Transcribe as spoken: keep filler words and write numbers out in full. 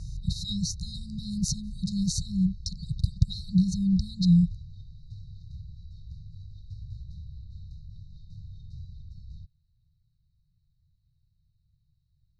She's standing being so ready, so did not comprehend his own danger.